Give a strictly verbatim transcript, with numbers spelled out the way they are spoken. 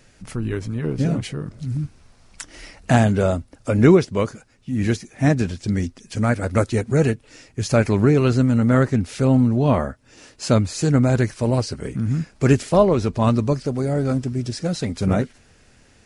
for years and years. Yeah, yeah sure. Mm-hmm. And uh, a newest book, you just handed it to me tonight. I've not yet read it. It's titled Realism in American Film Noir, Some Cinematic Philosophy. Mm-hmm. But it follows upon the book that we are going to be discussing tonight. Right.